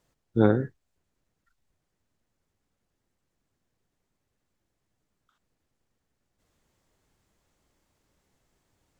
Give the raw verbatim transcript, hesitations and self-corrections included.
হ্যাঁ।